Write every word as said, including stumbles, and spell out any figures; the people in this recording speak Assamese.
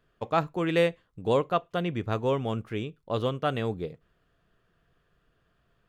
প্ৰকাশ কৰিলে গড়কাপ্তানী বিভাগৰ মন্ত্ৰী অজন্তা নেওগে